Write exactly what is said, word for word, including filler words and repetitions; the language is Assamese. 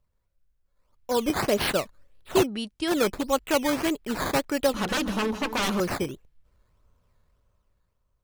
অবিশ্বাস্য, সেই বিত্তীয় নথিপত্ৰবোৰ যেন ইচ্ছাকৃতভাৱে ধ্বংস কৰা হৈছিল।